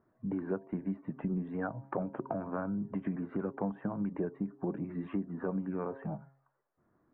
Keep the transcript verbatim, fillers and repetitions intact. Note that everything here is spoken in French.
Des activistes tunisiens tentent en vain d'utiliser l'attention médiatique pour exiger des améliorations.